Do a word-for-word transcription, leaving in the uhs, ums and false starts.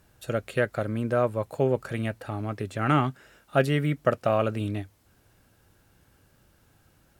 ਸੁਰੱਖਿਆ ਕਰਮੀ ਦਾ ਵੱਖੋ ਵੱਖਰੀਆਂ ਥਾਵਾਂ 'ਤੇ ਜਾਣਾ ਅਜੇ ਵੀ ਪੜਤਾਲ ਅਧੀਨ ਹੈ।